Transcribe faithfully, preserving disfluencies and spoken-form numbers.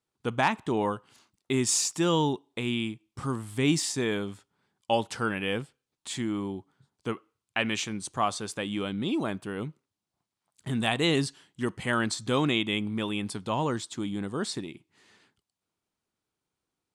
The backdoor is still a pervasive alternative to the admissions process that you and me went through. And that is your parents donating millions of dollars to a university.